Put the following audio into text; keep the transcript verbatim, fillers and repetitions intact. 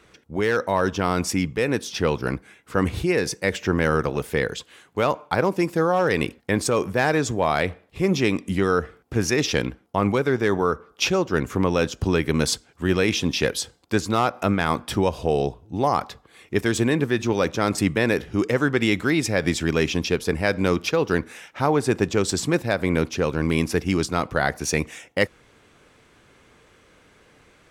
Where are John C. Bennett's children from his extramarital affairs? Well, I don't think there are any. And so that is why hinging your position on whether there were children from alleged polygamous relationships does not amount to a whole lot. If there's an individual like John C. Bennett, who everybody agrees had these relationships and had no children, how is it that Joseph Smith having no children means that he was not practicing ex-